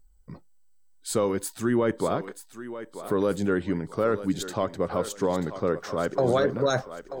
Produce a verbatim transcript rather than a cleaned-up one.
So it's three white black. So it's three white black. For a legendary human cleric, we just talked about how strong the cleric tribe is. Oh, white right black. Now.